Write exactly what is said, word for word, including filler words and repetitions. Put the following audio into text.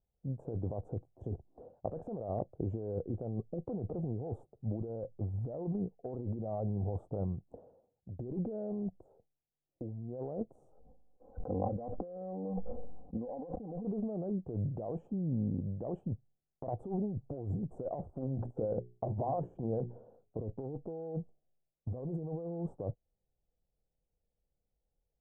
dvacet tři. A tak jsem rád, že i ten úplně první host bude velmi originálním hostem. Dirigent, umělec, skladatel, no a vlastně mohli bychom najít další, další pracovní pozice a funkce a vášně pro tohoto velmi zajímavého hosta.